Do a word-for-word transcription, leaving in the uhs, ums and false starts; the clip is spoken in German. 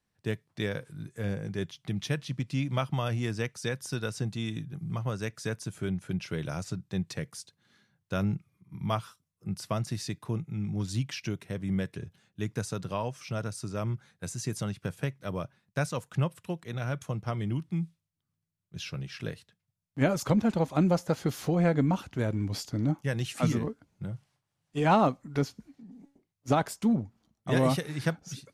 der, der, äh, der, dem ChatGPT, mach mal hier sechs Sätze, das sind die, mach mal sechs Sätze für, für einen Trailer, hast du den Text. Dann mach ein zwanzig Sekunden Musikstück Heavy Metal. Leg das da drauf, schneid das zusammen. Das ist jetzt noch nicht perfekt, aber das auf Knopfdruck innerhalb von ein paar Minuten ist schon nicht schlecht. Ja, es kommt halt darauf an, was dafür vorher gemacht werden musste, ne? Ja, nicht viel. Also, ne? Ja, das sagst du. Aber ja, ich, ich habe ich,